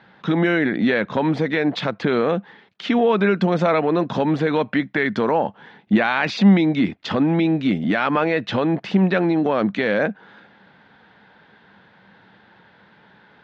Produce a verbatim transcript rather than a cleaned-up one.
금요일 예 검색엔 차트 키워드를 통해서 알아보는 검색어 빅데이터로 야신민기, 전민기, 야망의 전 팀장님과 함께